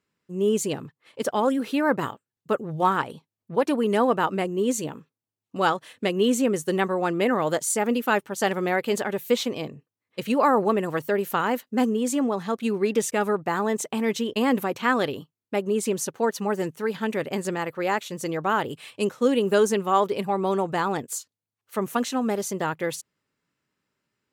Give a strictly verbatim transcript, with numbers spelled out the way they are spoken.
Magnesium. It's all you hear about. But why? What do we know about magnesium? Well, magnesium is the number one mineral that seventy-five percent of Americans are deficient in. If you are a woman over thirty-five, magnesium will help you rediscover balance, energy, and vitality. Magnesium supports more than three hundred enzymatic reactions in your body, including those involved in hormonal balance. From functional medicine doctors